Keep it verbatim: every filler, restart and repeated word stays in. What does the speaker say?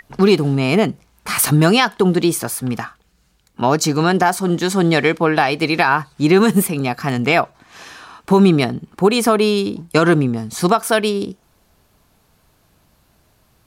우리 동네에는 다섯 명의 악동들이 있었습니다. 뭐 지금은 다 손주 손녀를 볼 나이들이라 이름은 생략하는데요. 봄이면 보리서리, 여름이면 수박서리.